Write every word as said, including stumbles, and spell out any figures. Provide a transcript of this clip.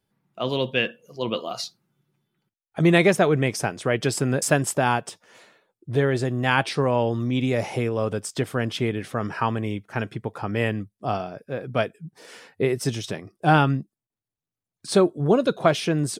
a little bit, a little bit less. I mean, I guess that would make sense, right? Just in the sense that there is a natural media halo that's differentiated from how many kind of people come in. Uh, but it's interesting. Um, so one of the questions